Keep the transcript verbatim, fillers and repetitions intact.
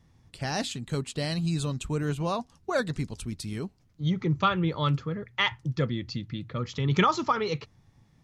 Cash and Coach Dan, he's on Twitter as well. Where can people tweet to you? You can find me on Twitter at W T P Coach Dan. You can also find me at